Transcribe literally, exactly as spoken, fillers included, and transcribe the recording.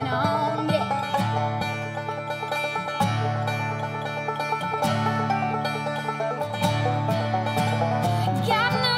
on it.